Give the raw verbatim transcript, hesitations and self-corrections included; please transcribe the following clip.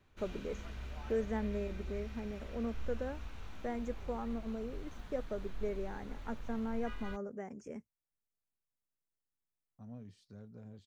yapabilir, gözlemleyebilir. Hani o noktada bence puanlamayı üst yapabilir yani. Akranlar yapmamalı bence. Ama üstler de her